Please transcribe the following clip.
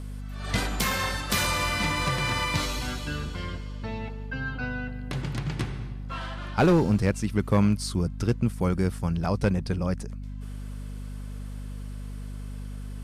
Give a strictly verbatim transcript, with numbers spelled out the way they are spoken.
Hallo und herzlich willkommen zur dritten Folge von Lauter nette Leute.